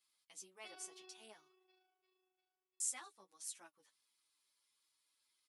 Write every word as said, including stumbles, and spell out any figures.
as he read of such a tale. Himself almost struck with